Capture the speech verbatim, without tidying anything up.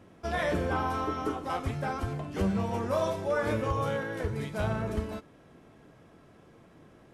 La mamita, yo no lo puedo evitar.